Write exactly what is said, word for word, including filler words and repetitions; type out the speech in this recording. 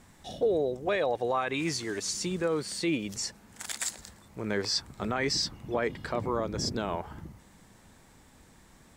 whole whale of a lot easier to see those seeds when there's a nice white cover on the snow.